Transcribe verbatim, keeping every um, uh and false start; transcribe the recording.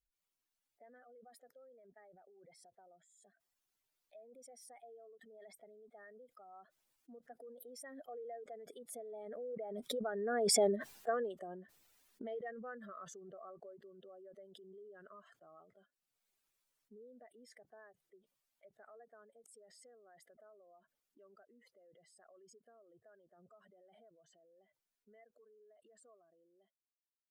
Tämä oli vasta toinen päivä uudessa talossa. Entisessä ei ollut mielestäni mitään vikaa, mutta kun isä oli löytänyt itselleen uuden kivan naisen, Ranitan, meidän vanha asunto alkoi tuntua jotenkin liian ahtaalta. Niinpä iskä päätti, että aletaan etsiä sellaista taloa, jonka yhteydessä olisi talli Tanitan kahdelle hevoselle, Merkurille ja Solarille.